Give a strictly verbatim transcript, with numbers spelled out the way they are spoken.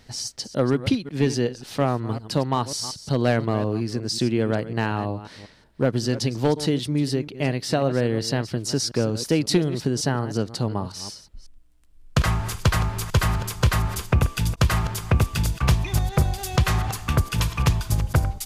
A repeat visit from Tomas Palermo. He's in the studio right now, representing Voltage Music and Accelerator San Francisco. Stay tuned for the sounds of Tomas.